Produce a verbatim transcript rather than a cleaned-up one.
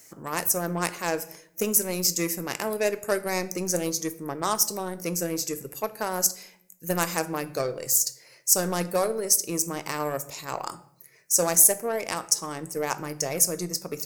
right? So I might have things that I need to do for my elevated program, things that I need to do for my mastermind, things that I need to do for the podcast. Then I have my go list. So my go list is my hour of power. So I separate out time throughout my day. So I do this probably